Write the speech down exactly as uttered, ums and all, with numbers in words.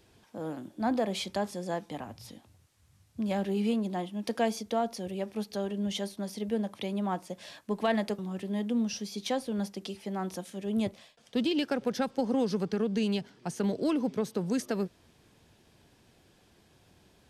надо рассчитаться за операцию. Я говорю, Евгений Геннадьевич, ну такая ситуация, говорю, я просто говорю, ну сейчас у нас ребенок в реанімації. Буквально так говорю, ну я думаю, що зараз у нас таких фінансів, говорю, нет. Тоді лікар почав погрожувати родині, а саму Ольгу просто виставив